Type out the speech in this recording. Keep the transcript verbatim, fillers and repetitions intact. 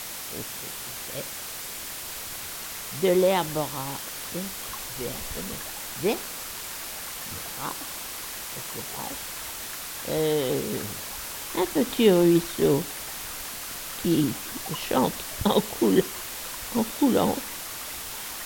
de l'herbe rase, verte, verte, euh, un petit ruisseau qui chante en coulant, en coulant